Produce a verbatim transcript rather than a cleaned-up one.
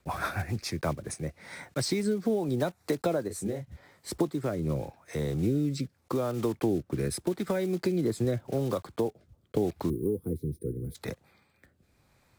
中途半端ですね。まあ、シーズンフォーになってからですね、Spotify の、えー、ミュージック&トークで Spotify 向けにですね、音楽とトークを配信しておりまして、